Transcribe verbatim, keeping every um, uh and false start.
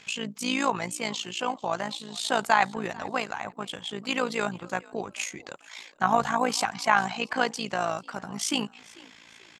是基于我们现实生活，但是设在不远的未来，或者是第六季有很多在过去的。然后他会想象黑科技的可能性，